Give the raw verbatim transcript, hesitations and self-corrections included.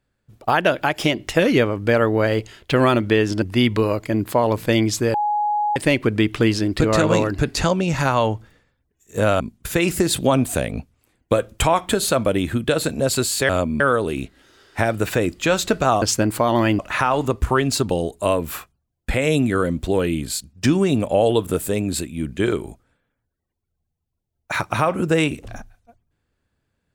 I don't. I can't tell you of a better way to run a business, the book, and follow things that I think would be pleasing to but our Lord. Me, but tell me how um, faith is one thing, but talk to somebody who doesn't necessarily have the faith, just about then following how the principle of paying your employees, doing all of the things that you do, how, how do they...